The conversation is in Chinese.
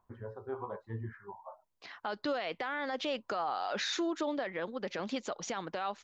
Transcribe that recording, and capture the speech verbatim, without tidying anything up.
角色最后的结局是如何的？呃，对，当然了，这个书中的人物的整体走向我们都要